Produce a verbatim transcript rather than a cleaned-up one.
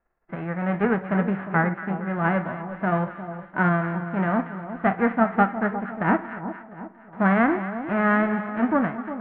say you're going to do, it's going to be hard to be reliable. So, um, you know, set yourself up for success, plan, and implement.